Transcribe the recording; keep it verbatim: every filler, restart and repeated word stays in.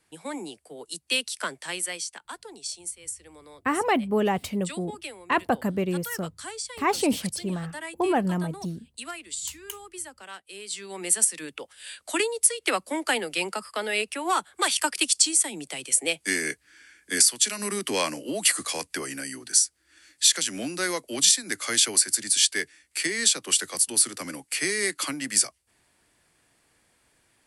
日本にこう一定期間滞在した後に申請するものですよね。Ahmad Bola Tinubu, Abba Kabir Yusuf, Kashim Shettima, Umar Namadi。いわゆる就労ビザから永住を目指すルート。これについては今回の厳格化の影響はまあ比較的小さいみたいですね。えーえー、そちらのルートはあの大きく変わってはいないようです。しかし問題はご自身で会社を設立して経営者として活動するための経営管理ビザ。